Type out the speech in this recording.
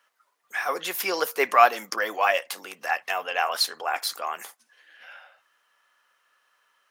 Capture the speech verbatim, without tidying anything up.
How would you feel if they brought in Bray Wyatt to lead that now that Aleister Black's gone?